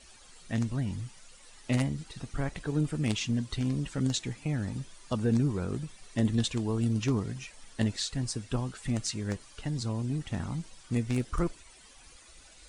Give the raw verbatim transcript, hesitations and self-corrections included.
and blame, and to the practical information obtained from Mister Herring of the New Road, and Mister William George, an extensive dog fancier at Kensall, Newtown, may be appropriate.